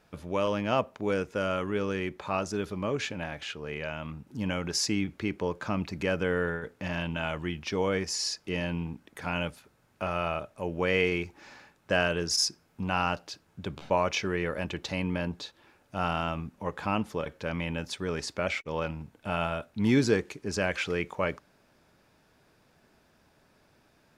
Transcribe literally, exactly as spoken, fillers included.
of welling up with uh, really positive emotion, actually. Um, you know, to see people come together and uh, rejoice in kind of uh, a way that is not debauchery or entertainment um, or conflict. I mean, it's really special. And uh, music is actually quite